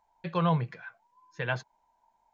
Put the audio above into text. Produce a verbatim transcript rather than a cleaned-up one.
económica, se las